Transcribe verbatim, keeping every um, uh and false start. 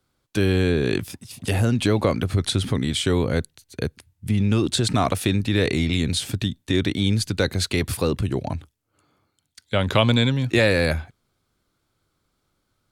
Det, jeg havde en joke om det på et tidspunkt i et show, at, at vi er nødt til snart at finde de der aliens, fordi det er jo det eneste, der kan skabe fred på jorden. Ja, en common enemy? Ja, ja, ja.